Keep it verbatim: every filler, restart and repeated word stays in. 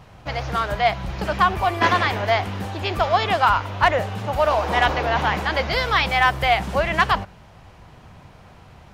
めてしまうのでちょっと参考にならないので、きちんとオイルがあるところを狙ってください。なんでじゅうまい狙ってオイルなかった